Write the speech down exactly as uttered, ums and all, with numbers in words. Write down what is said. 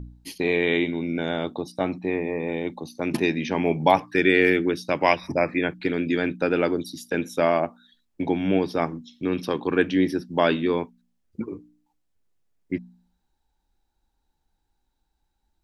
in un costante, costante, diciamo, battere questa pasta fino a che non diventa della consistenza gommosa. Non so, correggimi se sbaglio.